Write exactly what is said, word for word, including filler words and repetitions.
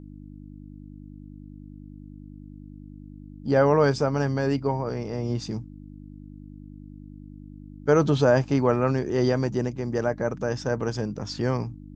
Y hago los exámenes médicos en, en Isium. Pero tú sabes que igual la uni- ella me tiene que enviar la carta esa de presentación.